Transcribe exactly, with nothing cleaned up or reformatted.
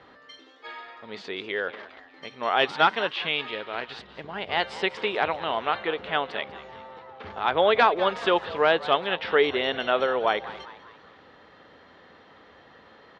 Let me see here. Ignore. It's not going to change it, but I just... Am I at sixty? I don't know. I'm not good at counting. I've only got one silk thread, so I'm going to trade in another, like...